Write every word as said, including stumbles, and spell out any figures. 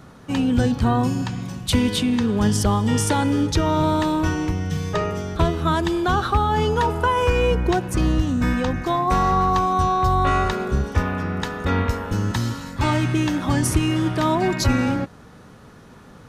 里頭處處還喪身裝，看看那海鷗飛過自由港，海邊看小島轉。